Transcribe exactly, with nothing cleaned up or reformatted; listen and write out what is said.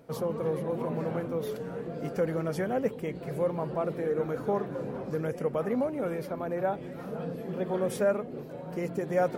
Nosotros otros monumentos históricos nacionales que, que forman parte de lo mejor de nuestro patrimonio, de esa manera reconocer que este teatro